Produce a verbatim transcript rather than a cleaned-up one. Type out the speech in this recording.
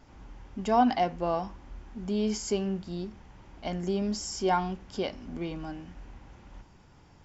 John Eber Lee Seng Gee and Lim Siang Keat Raymond